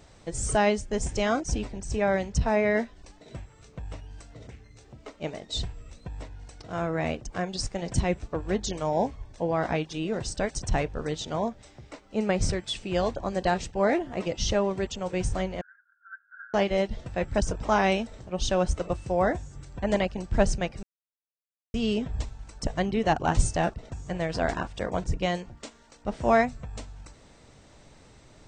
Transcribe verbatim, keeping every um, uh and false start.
is size this down so you can see our entire image. All right, I'm just going to type original, O R I G, or start to type original. In my search field on the dashboard, I get show original baseline image highlighted. If I press apply, it'll show us the before, and then I can press my Command Z to undo that last step, and there's our after. Once again, before,